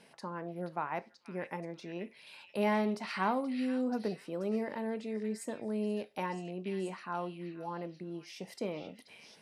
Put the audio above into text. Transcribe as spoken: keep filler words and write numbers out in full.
on your vibe, your energy, and how you have been feeling your energy recently, and maybe how you want to be shifting